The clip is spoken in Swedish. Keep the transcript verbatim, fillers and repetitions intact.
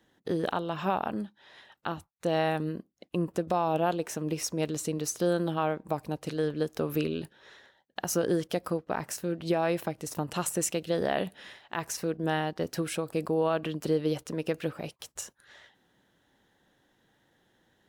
i alla hörn. Att eh, inte bara liksom livsmedelsindustrin har vaknat till liv lite och vill. Alltså ICA, Coop och Axfood gör ju faktiskt fantastiska grejer. Axfood med Torsåker gård driver jättemycket projekt.